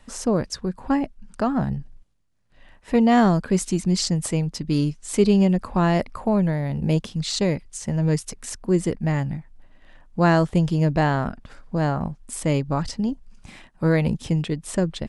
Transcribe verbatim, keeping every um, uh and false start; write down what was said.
sorts were quite gone. For now, Christie's mission seemed to be sitting in a quiet corner and making shirts in the most exquisite manner, while thinking about, well, say botany, or any kindred subject.